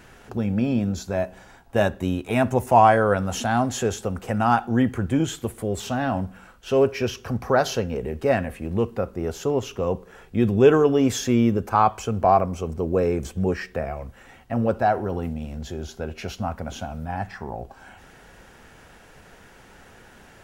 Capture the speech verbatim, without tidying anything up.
means that that the amplifier and the sound system cannot reproduce the full sound, so it's just compressing it. Again, if you looked at the oscilloscope, you'd literally see the tops and bottoms of the waves mush down. And what that really means is that it's just not going to sound natural.